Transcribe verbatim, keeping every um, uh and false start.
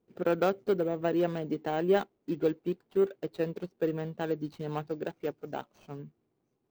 Prodotto da Bavaria Media Italia, Eagle Picture e Centro Sperimentale di Cinematografia Production.